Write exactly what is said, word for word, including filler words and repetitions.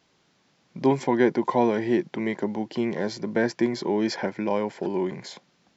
don't forget to call ahead to make A booking as the best things always have loyal followings